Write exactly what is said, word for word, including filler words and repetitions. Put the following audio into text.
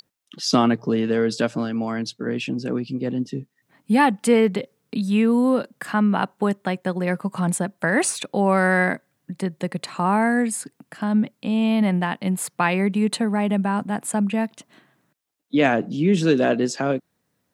sonically, there was definitely more inspirations that we can get into. Yeah. Did you come up with like the lyrical concept first, or did the guitars come in and that inspired you to write about that subject? Yeah, usually that is how it